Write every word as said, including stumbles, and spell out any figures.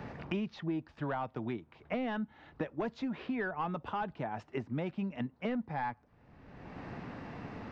each week throughout the week, and that what you hear on the podcast is making an impact